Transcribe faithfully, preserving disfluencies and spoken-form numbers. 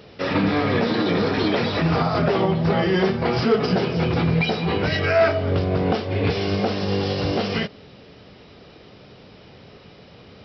I don't play it, baby.